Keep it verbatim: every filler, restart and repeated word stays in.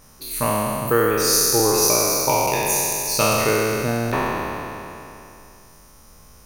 from birds or pockets, sun